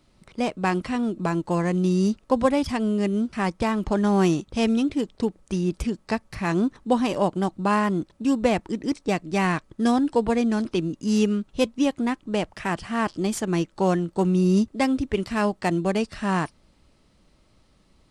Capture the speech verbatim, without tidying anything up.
และบางครั้งบางกรณีก็บ่ได้ทางเงินค่าจ้างพอน้อยแถมยังถูกทุบตีถูกกักขังบ่ให้ออกนอกบ้านอยู่แบบอึดๆอยากๆนอนก็บ่ได้นอนเต็มอิ่มเฮ็ดเวียกหนักแบบขาดทาสในสมัยก่อนก็มีดังที่เป็นข่าวกันบ่ได้ขาด